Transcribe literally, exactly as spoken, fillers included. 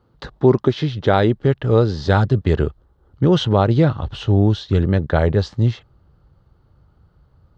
تہٕ پُرکشش جایہِ پٮ۪ٹھ ٲس زیادٕ بِرٕ۔ مےٚ اوس واریاہ افسوٗس ییٚلہِ مےٚ گایڈس نِش